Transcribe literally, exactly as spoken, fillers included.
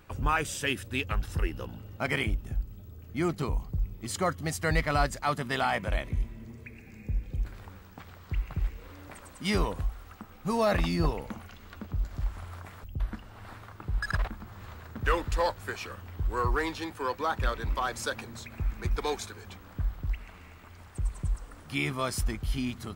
of my safety and freedom. Agreed. You two, escort Mister Nicholas out of the library. You, who are you? Don't talk, Fisher. We're arranging for a blackout in five seconds. Make the most of it. Give us the key to